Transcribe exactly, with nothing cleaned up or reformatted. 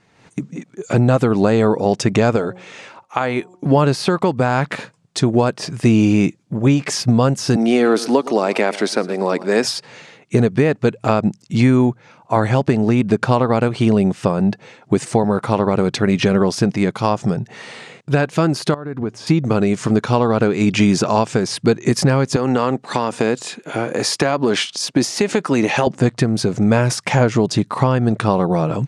another layer altogether. I want to circle back to what the weeks, months, and years look like after something like this in a bit, but um, you are helping lead the Colorado Healing Fund with former Colorado Attorney General Cynthia Kaufman. That fund started with seed money from the Colorado A G's office, but it's now its own nonprofit, uh, established specifically to help victims of mass casualty crime in Colorado.